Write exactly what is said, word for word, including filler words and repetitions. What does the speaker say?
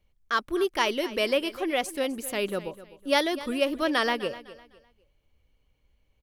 আপুনি কাইলৈ বেলেগ এখন ৰেষ্টুৰেণ্ট বিচাৰি ল'ব। ইয়ালৈ ঘূৰি আহিব নালাগে।